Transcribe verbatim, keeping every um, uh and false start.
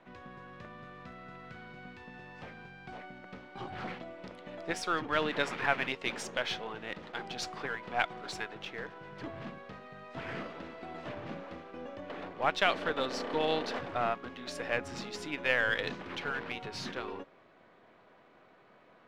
This room really doesn't have anything special in it. I'm just clearing map percentage here. Watch out for those gold uh, Medusa heads. As you see there, it turned me to stone.